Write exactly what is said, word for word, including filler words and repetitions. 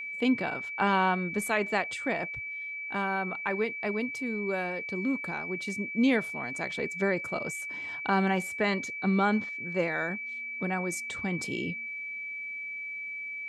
think of um, besides that trip. Um, I went, I went to, uh, to Lucca, which is near Florence. Actually, it's very close. Um, and I spent a month there when I was twenty.